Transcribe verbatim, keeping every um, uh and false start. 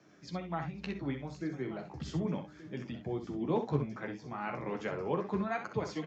misma imagen que tuvimos desde Black Ops uno, el tipo duro, con un carisma arrollador, con una actuación